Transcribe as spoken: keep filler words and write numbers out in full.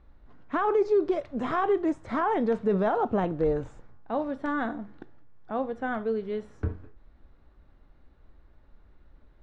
How did you get, how did this talent just develop like this? Over time. Over time, really just